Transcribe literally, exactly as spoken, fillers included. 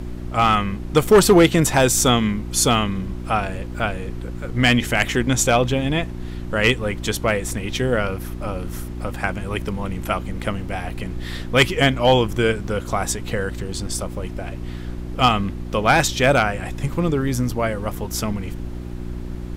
Um, The Force Awakens has some some uh, uh, manufactured nostalgia in it, right? Like just by its nature of of of having like the Millennium Falcon coming back and like and all of the the classic characters and stuff like that. Um, The Last Jedi, I think one of the reasons why it ruffled so many